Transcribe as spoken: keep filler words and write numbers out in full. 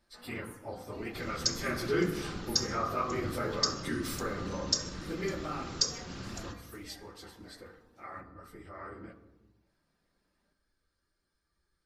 Game of the week, and as we tend to do, when we have that, we invite our good friend on, the main man from Free Sports, is Mister Aaron Murphy. How are you, mate?